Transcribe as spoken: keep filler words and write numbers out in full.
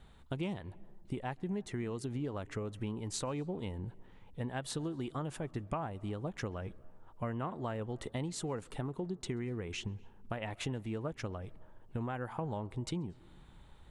Again, the active materials of the electrodes being insoluble in and absolutely unaffected by the electrolyte are not liable to any sort of chemical deterioration by action of the electrolyte, no matter how long continued.